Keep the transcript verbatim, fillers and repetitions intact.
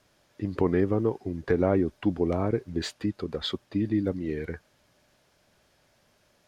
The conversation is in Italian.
Imponevano un telaio tubolare vestito da sottili lamiere.